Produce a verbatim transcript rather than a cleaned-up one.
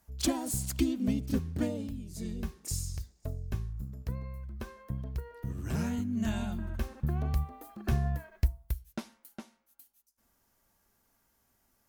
Just give me the basics right now.